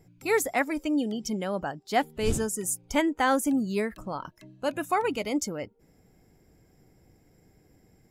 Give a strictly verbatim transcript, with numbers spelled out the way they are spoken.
Here's everything you need to know about Jeff Bezos' ten thousand year clock. But before we get into it,